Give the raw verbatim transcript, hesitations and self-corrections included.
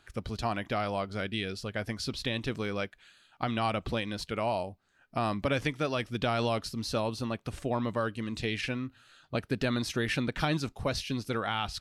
the Platonic dialogues ideas. Like, I think substantively, like, I'm not a Platonist at all. Um, but I think that, like, the dialogues themselves and, like, the form of argumentation, like the demonstration, the kinds of questions that are asked